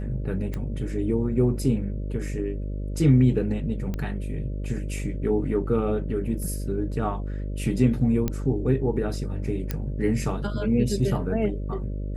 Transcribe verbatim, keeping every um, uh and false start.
的那种，就是幽幽静，就是静谧的那那种感觉，就是曲有有个有句词叫曲径通幽处，我我比较喜欢这一种人少人烟稀少的地方。